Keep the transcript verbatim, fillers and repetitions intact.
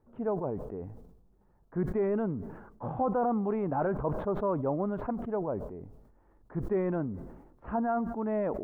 삼키려고 할 때, 그때에는 커다란 물이 나를 덮쳐서 영혼을 삼키려고 할 때, 그때에는 사냥꾼의